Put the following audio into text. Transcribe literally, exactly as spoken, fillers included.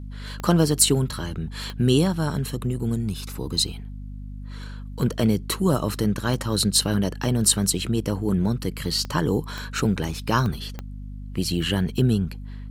Konversation treiben, mehr war an Vergnügungen nicht vorgesehen. Und eine Tour auf den dreitausendzweihunderteinundzwanzig Meter hohen Monte Cristallo schon gleich gar nicht, wie sie Jeanne Immink,